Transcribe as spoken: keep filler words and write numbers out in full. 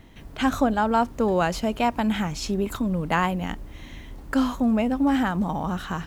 ถ้าคนรอบๆตัวช่วยแก้ปัญหาชีวิตของหนูได้เนี่ยก็คงไม่ต้องมาหาหมออะค่ะ